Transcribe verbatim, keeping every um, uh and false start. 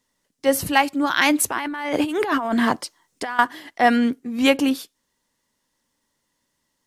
das vielleicht nur ein, zweimal hingehauen hat, da ähm, wirklich